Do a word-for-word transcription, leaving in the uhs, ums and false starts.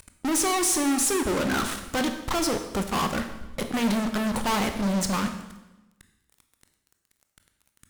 This all seemed simple enough, but it puzzled the father. It made him unquiet in his mind.